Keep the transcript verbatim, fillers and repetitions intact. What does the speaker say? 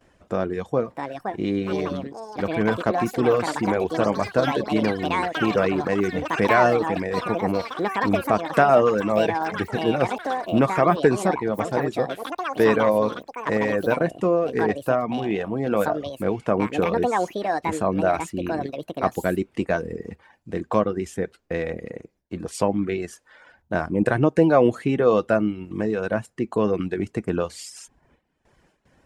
al videojuego. Y los primeros capítulos sí me gustaron bastante. Tiene un giro ahí medio inesperado que me dejó como impactado de no haber, de, de no, no jamás pensar que iba a pasar eso. Pero eh, de resto eh, está muy bien, muy bien logrado. Me gusta mucho es, esa onda así apocalíptica de, del Cordyceps eh, y los zombies. Nada, mientras no tenga un giro tan medio drástico donde viste que los